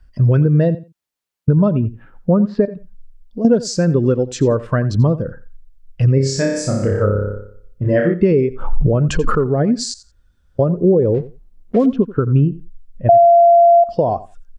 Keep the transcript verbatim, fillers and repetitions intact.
And when the men the money, one said, "Let us send a little to our friend's mother." And they sent some to her. And every day one took her rice, one oil, one took her meat, and a cloth